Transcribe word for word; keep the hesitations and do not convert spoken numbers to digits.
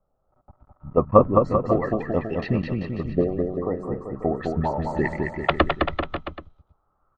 The public support of the team is very impressive for a small city.